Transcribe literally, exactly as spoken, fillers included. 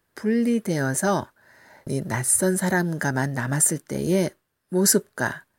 분리되어서 이 낯선 사람과만 남았을 때의 모습과